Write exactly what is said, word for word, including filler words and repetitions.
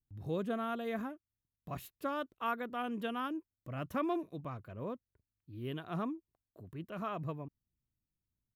भोजनालयः पश्चात् आगतान् जनान् प्रथमम् उपाकरोत्, येन अहं कुपितः अभवम्।